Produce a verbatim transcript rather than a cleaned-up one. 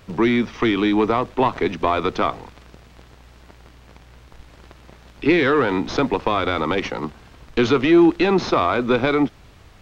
Breathe freely without blockage by the tongue. Here, in simplified animation, is a view inside the head and